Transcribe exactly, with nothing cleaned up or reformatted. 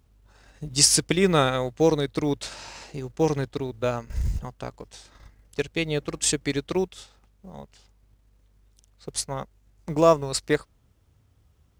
Дисциплина, упорный труд и упорный труд, да, вот так вот. Терпение и труд все перетрут. Вот. Собственно, главный успех